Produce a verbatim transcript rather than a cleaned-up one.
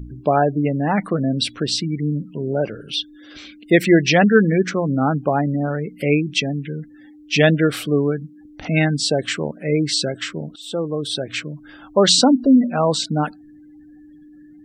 by the acronym's preceding letters. If you're gender-neutral, non-binary, agender, gender-fluid, pansexual, asexual, solosexual, or something else not